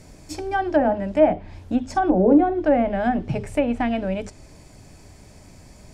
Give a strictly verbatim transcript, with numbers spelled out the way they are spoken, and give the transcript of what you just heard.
십 년도였는데 이천오 년도에는 백 세 이상의 노인이